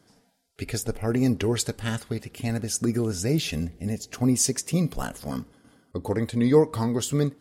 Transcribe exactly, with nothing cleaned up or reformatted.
because the party endorsed a pathway to cannabis legalization in its twenty sixteen platform, according to New York Congresswoman